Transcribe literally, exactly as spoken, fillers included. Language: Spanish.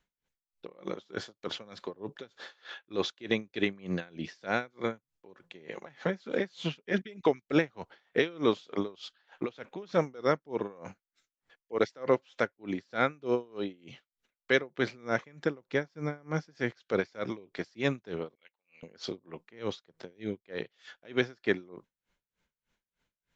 Todas las esas personas corruptas los quieren criminalizar porque, bueno, eso eso es bien complejo. Ellos los los los acusan, ¿verdad? Por por estar obstaculizando y pero, pues, la gente lo que hace nada más es expresar lo que siente, ¿verdad? Con esos bloqueos que te digo que hay hay veces que lo